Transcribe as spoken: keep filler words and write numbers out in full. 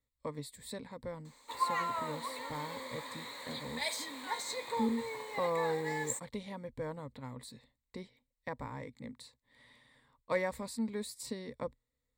Og hvis du selv har børn, så ved du også bare, at de er vores guld. Og, øh, og det her med børneopdragelse, det er bare ikke nemt. Og jeg får sådan lyst til at